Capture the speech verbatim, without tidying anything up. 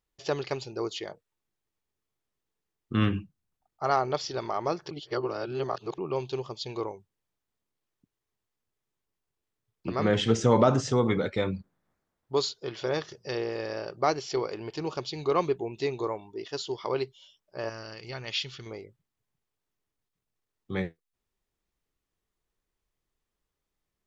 تعمل كام سندوتش يعني. امم انا عن نفسي لما عملت الكيلو اقل من عندكم اللي هو مئتين وخمسين جرام. تمام. ماشي، بس هو بعد السوا بيبقى كام؟ بص الفراخ آه بعد السواء ال مئتين وخمسين جرام بيبقوا مئتين جرام، بيخسوا حوالي آه يعني عشرين في المية.